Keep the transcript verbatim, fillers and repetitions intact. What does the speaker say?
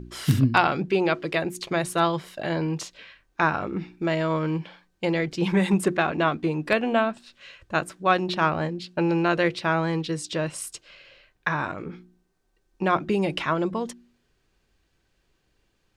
um, being up against myself and um, my own inner demons about not being good enough. That's one challenge. And another challenge is just um, not being accountable to